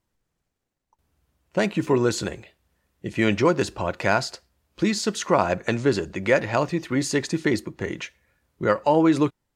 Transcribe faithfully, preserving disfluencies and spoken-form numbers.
Thank you for listening. If you enjoyed this podcast, please subscribe and visit the Get Healthy three sixty Facebook page. We are always looking